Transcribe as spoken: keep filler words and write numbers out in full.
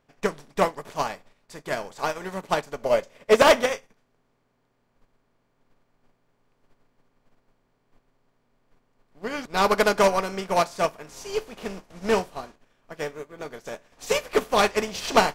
Don't, don't reply to girls. I only reply to the boys. Is that gay? Now we're gonna go on Amigo ourselves and see if we can MILF hunt. Okay, we're not gonna say it. See if we can find any schmack